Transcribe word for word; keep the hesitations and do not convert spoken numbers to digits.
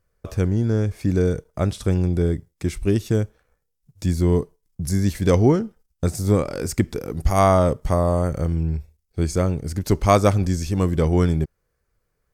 Termine, viele anstrengende Gespräche, die so, die sich wiederholen. Also so, es gibt ein paar, paar, ähm, soll ich sagen, es gibt so ein paar Sachen, die sich immer wiederholen in dem